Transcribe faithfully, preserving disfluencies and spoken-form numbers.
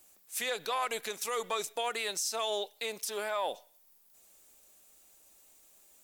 Fear God, who can throw both body and soul into hell.